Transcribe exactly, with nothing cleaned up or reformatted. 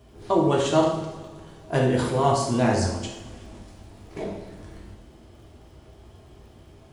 أول شرط الإخلاص لله عز وجل.